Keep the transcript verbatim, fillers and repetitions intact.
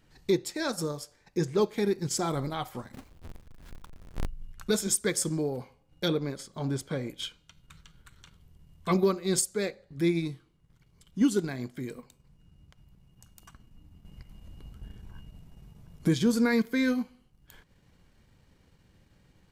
it tells us it's located inside of an iframe. Let's inspect some more elements on this page. I'm going to inspect the username field. This username field,